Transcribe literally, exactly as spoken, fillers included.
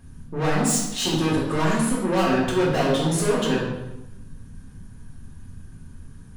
Once she gave a glass of water to a Belgian soldier.